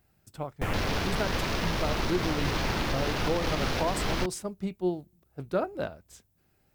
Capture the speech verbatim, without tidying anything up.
He's talking. He's not talking about literally uh, going on a cross, although some people have done that.